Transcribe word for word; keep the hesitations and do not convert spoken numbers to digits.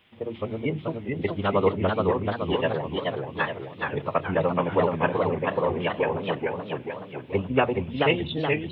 destinado a dormir, a dormir, a dormir, el día veintiséis